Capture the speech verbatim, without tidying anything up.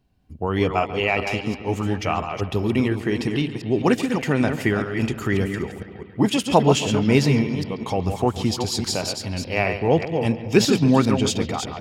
Worry about A I taking over your job or diluting your creativity? Well, what if you can turn that fear into creative fuel? We've just published an amazing book called The Four Keys to Success in an A I World, and this is more than just a guide.